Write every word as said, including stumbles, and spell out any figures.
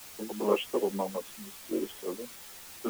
bunu bulaştırılmamasını istiyoruz tabii.